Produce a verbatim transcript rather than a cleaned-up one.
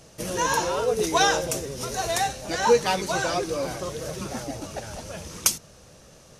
Quên cái một số đó rồi.